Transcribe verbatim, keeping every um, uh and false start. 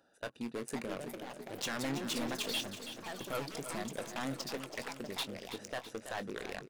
A few days ago, a German geometrician proposed to send a scientific expedition to the steppes of Siberia.